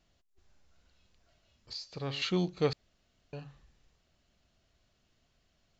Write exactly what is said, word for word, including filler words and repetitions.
страшилка самая